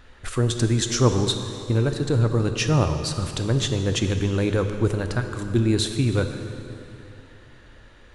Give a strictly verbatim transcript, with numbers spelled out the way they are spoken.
Reference to these troubles in a letter to her brother Charles, after mentioning that she had been laid up with an attack of bilious fever,